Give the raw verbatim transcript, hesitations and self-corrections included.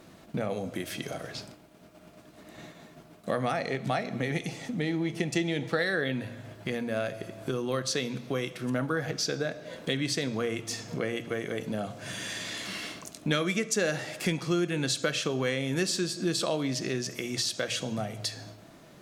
No, it won't be a few hours. Or it might, it might maybe maybe we continue in prayer and, and uh, the Lord saying, wait, remember I said that? Maybe he's saying, wait, wait, wait, wait, no. No, we get to conclude in a special way, and this is this always is a special night.